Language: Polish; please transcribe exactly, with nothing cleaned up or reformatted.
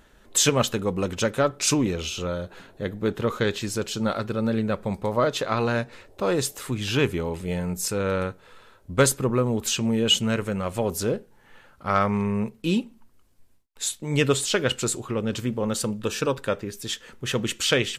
trzymasz tego blackjacka, czujesz, że jakby trochę ci zaczyna adrenalina pompować, ale to jest twój żywioł, więc bez problemu utrzymujesz nerwy na wodzy um, i nie dostrzegasz przez uchylone drzwi, bo one są do środka, ty jesteś, musiałbyś przejść